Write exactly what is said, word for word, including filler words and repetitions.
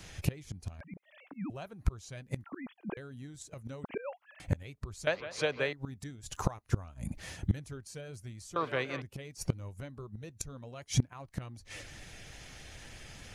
Vacation time. eleven percent increased their use of no-till, and eight percent said they reduced crop drying. Mintert says the survey indicates the November midterm election outcomes